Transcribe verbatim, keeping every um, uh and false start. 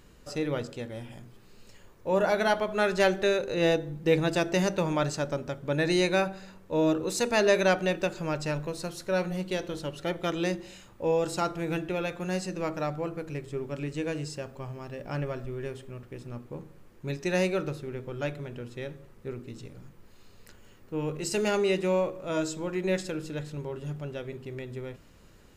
से रिवाइज किया गया है। और अगर आप अपना रिजल्ट देखना चाहते हैं तो हमारे साथ अंत तक बने रहिएगा। और उससे पहले अगर आपने अब तक हमारे चैनल को सब्सक्राइब नहीं किया तो सब्सक्राइब कर लें और साथ में घंटे वाला आइकन है इसे दबाकर आप ऑल पर क्लिक जरूर कर लीजिएगा, जिससे आपको हमारे आने वाली जो वीडियो उसकी नोटिफिकेशन आपको मिलती रहेगी। और दोस्तों वीडियो को लाइक कमेंट और शेयर जरूर कीजिएगा। तो इस समय हम ये जो सबॉर्डिनेट सर्विस सिलेक्शन बोर्ड जो है पंजाब इनकी मेन जो है